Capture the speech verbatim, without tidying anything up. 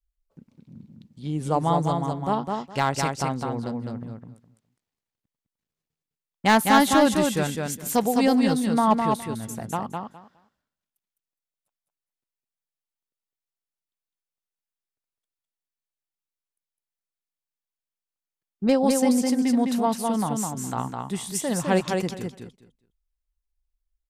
zaman zaman da gerçekten zorlanıyorum. Yani sen, yani sen şöyle düşün, düşün işte sabah uyanıyorsun, ne yapıyorsun mesela? mesela? Ve o, Ve senin, o senin için bir motivasyon, motivasyon aslında. aslında. Düşünsene, hareket, hareket ediyor. ediyor.